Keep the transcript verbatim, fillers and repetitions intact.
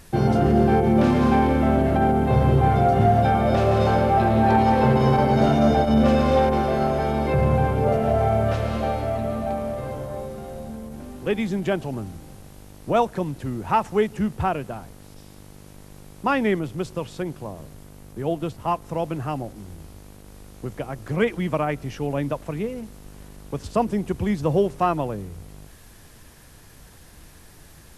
Ladies and gentlemen, welcome to Halfway to Paradise. My name is Mister Sinclair, the oldest heartthrob in Hamilton. We've got a great wee variety show lined up for you, with something to please the whole family.